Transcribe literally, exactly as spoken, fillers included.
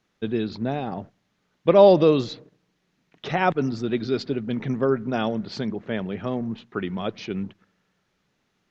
it is now. But all those cabins that existed have been converted now into single-family homes, pretty much, and